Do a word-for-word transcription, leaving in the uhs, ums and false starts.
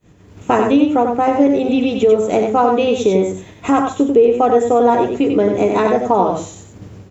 Funding from private individuals and foundations helps to pay for the solar equipment and other costs.